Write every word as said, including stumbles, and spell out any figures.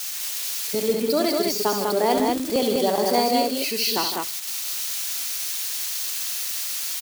Per l'editore Tristano Torelli realizza la serie Shusha.